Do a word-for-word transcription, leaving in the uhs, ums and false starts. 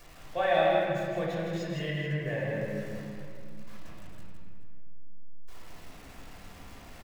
bayağı bir uçuk açılmıştı diyebilirim yani.